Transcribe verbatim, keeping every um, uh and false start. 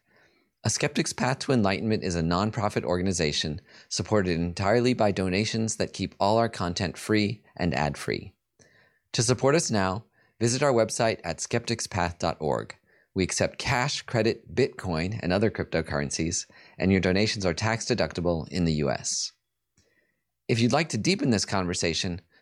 A Skeptic's Path to Enlightenment is a non-profit organization supported entirely by donations that keep all our content free and ad-free. To support us now, visit our website at skeptics path dot org. We accept cash, credit, Bitcoin, and other cryptocurrencies, and your donations are tax-deductible in the U S. If you'd like to deepen this conversation,